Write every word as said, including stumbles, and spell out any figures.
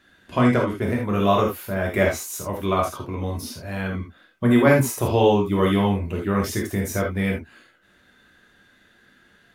point that we've been hitting with a lot of uh, guests over the last couple of months. Um, when you went to Hull, you were young, like you were only sixteen, seventeen.